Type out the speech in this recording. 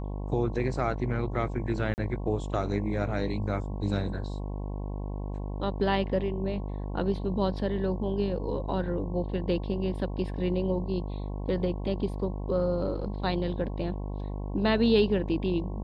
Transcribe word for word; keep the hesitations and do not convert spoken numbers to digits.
खोलते के साथ ही मेरे को ग्राफिक डिजाइनर की पोस्ट आ गई, we are hiring graphic designers. Apply कर इनमें। अब इसमें बहुत सारे लोग होंगे और वो फिर देखेंगे, सबकी स्क्रीनिंग होगी, फिर देखते हैं किसको फाइनल करते हैं। मैं भी यही करती थी।